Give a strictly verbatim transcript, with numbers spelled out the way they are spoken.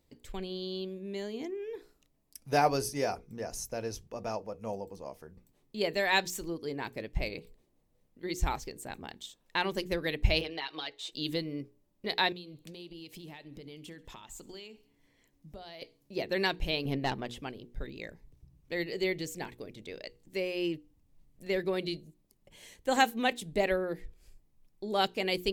twenty million. That was, yeah, yes, that is about what Nola was offered. Yeah, they're absolutely not going to pay Rhys Hoskins that much. I don't think they were going to pay him that much even, I mean, maybe if he hadn't been injured, possibly. But, yeah, they're not paying him that much money per year. They're they're just not going to do it. They, they're going to, they'll have much better luck, and I think